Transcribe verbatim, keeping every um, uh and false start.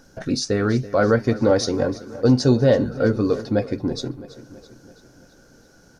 Berkeley's theory by recognizing an, until then, overlooked mechanism.